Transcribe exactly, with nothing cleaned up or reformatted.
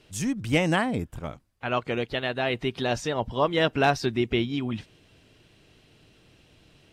du bien-être. Alors que le Canada a été classé en première place des pays où il